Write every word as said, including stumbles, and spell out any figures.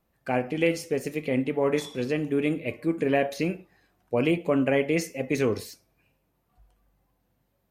cartilage-specific antibodies present during acute relapsing polychondritis episodes.